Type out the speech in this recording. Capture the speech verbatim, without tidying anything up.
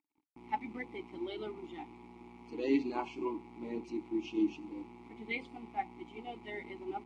Happy birthday to Layla Rujak. Today is National Manatee Appreciation Day. For today's fun fact, did you know there is enough